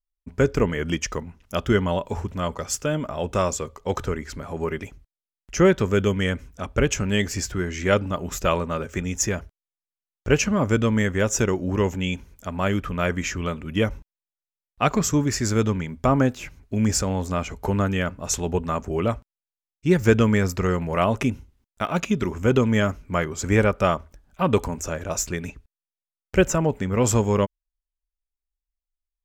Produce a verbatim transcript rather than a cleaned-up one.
Petrom Jedličkom a tu je malá ochutnávka z tém a otázok, o ktorých sme hovorili. Čo je to vedomie a prečo neexistuje žiadna ustálená definícia? Prečo má vedomie viacero úrovní a majú tu najvyššiu len ľudia? Ako súvisí s vedomím pamäť, úmyselnosť nášho konania a slobodná vôľa? Je vedomie zdrojom morálky? A aký druh vedomia majú zvieratá a dokonca aj rastliny? Pred samotným rozhovorom